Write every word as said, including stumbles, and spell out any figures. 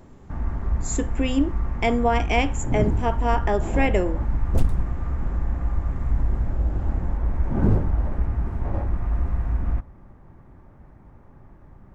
Supreme, N Y X, and Papa Alfredo.